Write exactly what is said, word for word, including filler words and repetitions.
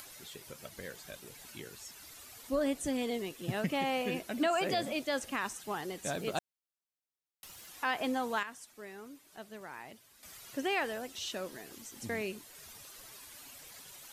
the shape of a bear's head with ears. Well, it's a hidden Mickey, okay? No, saying. it does it does cast one. It's, yeah, it's uh, in the last room of the ride. Because they are, they're like showrooms. It's very...